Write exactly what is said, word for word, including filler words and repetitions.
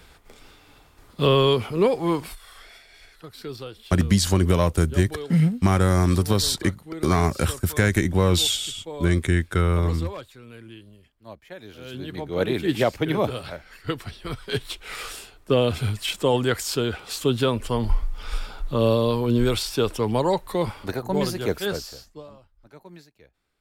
Uh, nou, maar die beats vond ik wel altijd dik. Mm-hmm. Maar uh, dat was, ik, nou echt even kijken, ik was denk ik... Uh, ну, общались же с людьми, говорили, я понимаю. Вы понимаете, да, читал лекции студентам университета в Марокко. На каком языке, кстати? На каком языке?